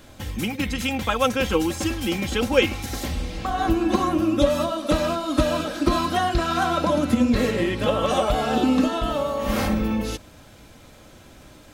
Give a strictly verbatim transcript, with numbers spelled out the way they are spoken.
明日之星百万歌手心领神会。